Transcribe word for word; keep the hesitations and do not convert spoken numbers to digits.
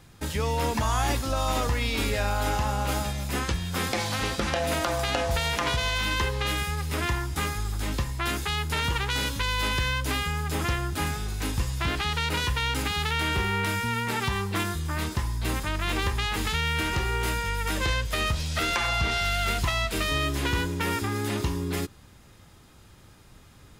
You're my Gloria.